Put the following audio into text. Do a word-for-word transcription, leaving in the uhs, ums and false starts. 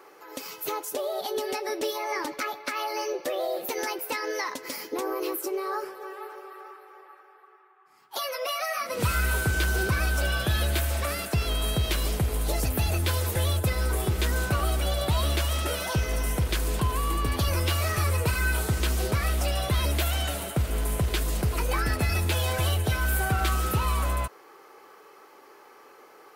Touch me and you'll never be alone. I island breeze and lights down low. No one has to know. In the middle of the night, in my dreams, my dreams, you should see the things we do, baby, baby. In the middle of the night, in my dreams, I know I'm gonna be with you, so I tell.